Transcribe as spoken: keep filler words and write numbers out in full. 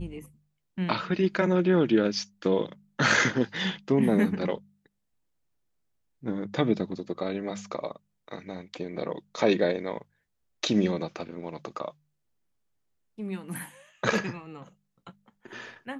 いいです。うアん。フリカの料理はちょっとどんななんだろう。うん、食べたこととかありますか？あ、なんて言うんだろう。海外の奇妙な食べ物とか。奇妙な食べ物。なん